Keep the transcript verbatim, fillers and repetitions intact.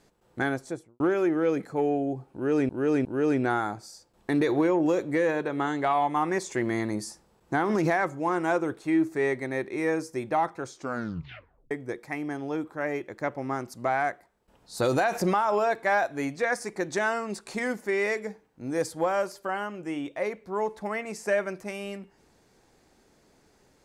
Man, it's just really, really cool. Really, really, really nice. And it will look good among all my mystery minis. I only have one other Q fig, and it is the Doctor Strange fig that came in Loot Crate a couple months back. So that's my look at the Jessica Jones Q fig. And this was from the April twenty seventeen